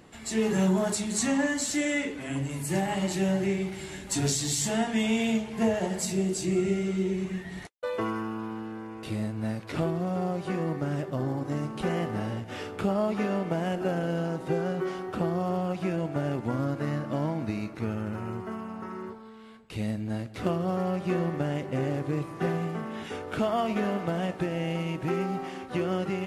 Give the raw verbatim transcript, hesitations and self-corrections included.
值得我去珍惜，而你在这里，就是生命的奇迹。Can I call you my own? And can I call you my lover? Call you my one and only girl? Can I call you my everything? Call you my baby? You're the